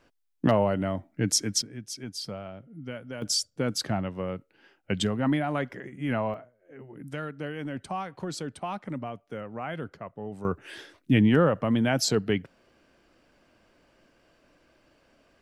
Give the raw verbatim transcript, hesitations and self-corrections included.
Oh, I know. It's it's it's it's uh that that's that's kind of a, a joke. I mean, I like you know they're they're and they're talk. Of course, they're talking about the Ryder Cup over in Europe. I mean, that's their big.